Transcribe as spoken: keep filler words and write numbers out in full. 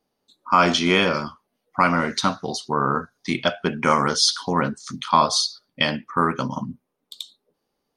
Hygeia primary temples were the Epidaurus, Corinth, Kos and Pergamum.